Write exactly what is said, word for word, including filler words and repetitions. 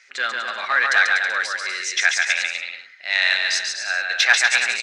symptom of a heart attack, of course, is chest pain, and uh, the chest pain